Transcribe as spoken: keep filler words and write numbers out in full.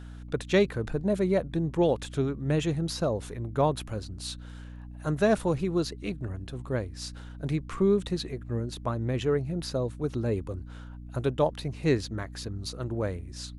But Jacob had never yet been brought to measure himself in God's presence, and therefore he was ignorant of grace, and he proved his ignorance by measuring himself with Laban and adopting his maxims and ways.